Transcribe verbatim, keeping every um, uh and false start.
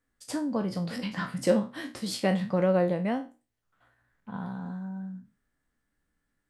시간거리 정도 되나 보죠. 두 시간을 걸어가려면. 아,